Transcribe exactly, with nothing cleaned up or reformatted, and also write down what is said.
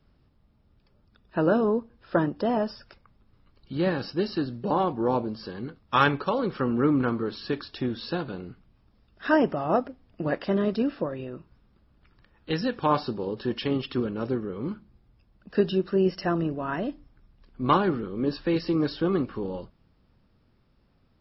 Hello, front desk. Yes, this is Bob Robinson. I'm calling from room number six two seven. Hi, Bob. What can I do for you? Is it possible to change to another room? Could you please tell me why? My room is facing the swimming pool.